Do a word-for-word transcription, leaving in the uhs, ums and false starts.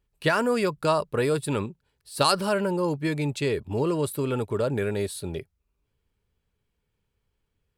Canoe యొక్క ప్రయోజనం సాధారణంగా ఉపయోగించే మూలవస్తువులను కూడా నిర్ణయిస్తుంది.